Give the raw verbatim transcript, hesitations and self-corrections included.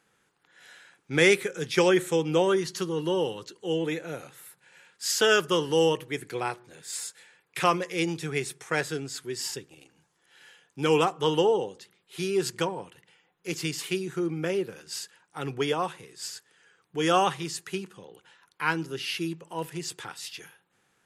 Make a joyful noise to the Lord, all the earth. Serve the Lord with gladness. Come into his presence with singing. Know that the Lord, he is God. It is he who made us, and we are his. We are his people and the sheep of his pasture.